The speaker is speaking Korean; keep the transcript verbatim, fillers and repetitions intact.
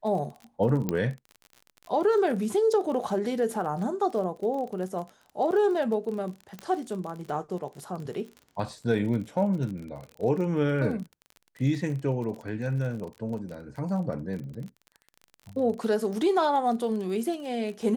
어. 얼음 왜? 얼음을 위생적으로 관리를 잘 안 한다더라고. 그래서 얼음을 먹으면 배탈이 좀 많이 나더라고, 사람들이. 아, 진짜 이건 처음 듣는다. 얼음을 응. 비위생적으로 관리한다는 게 어떤 건지 나는 상상도 안 되는데? 어, 그래서 우리나라만 좀 위생에 개념